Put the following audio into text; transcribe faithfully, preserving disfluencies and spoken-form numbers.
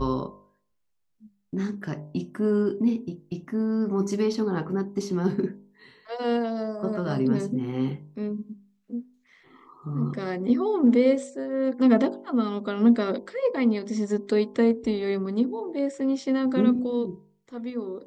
なんか行くね、行くモチベーションがなくなってしまうことがありますね。うん。なんか日本ベース、なんかだからなのかな、なんか海外に私ずっといたいっていうよりも日本ベースにしながらこう旅を